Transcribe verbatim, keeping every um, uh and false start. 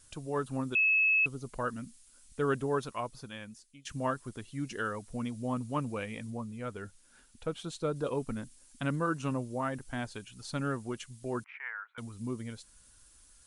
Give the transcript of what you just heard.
towards one of the of his apartment. There were doors at opposite ends, each marked with a huge arrow pointing one one way and one the other. Touched the stud to open it, and emerged on a wide passage, the center of which bore chairs and was moving in a...